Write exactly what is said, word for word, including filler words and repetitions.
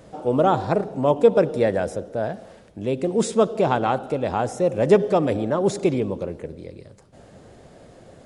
उम्रा हर मौके पर किया जा सकता है, लेकिन उस वक्त के हालात के लिहाज से रजब का महीना उसके लिए मुकर्रर कर दिया गया था।